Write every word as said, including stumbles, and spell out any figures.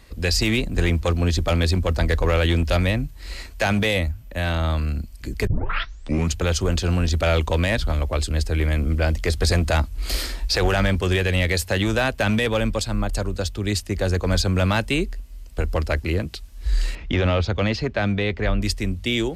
de C I B I, de l'impost municipal més important que cobra l'Ajuntament. També eh, que uns per les subvencions municipals al comerç, amb la qual si un establiment emblemàtic que es presenta segurament podria tenir aquesta ajuda. També volem posar en marxa rutes turístiques de comerç emblemàtic per portar clients i donar-los a conèixer, i també crear un distintiu